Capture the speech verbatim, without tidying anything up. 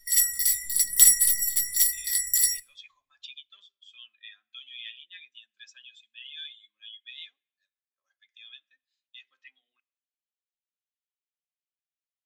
Mis dos hijos más chiquitos son eh, Antonio y Alina, que tienen tres años y medio y un año y medio, respectivamente. Y después tengo un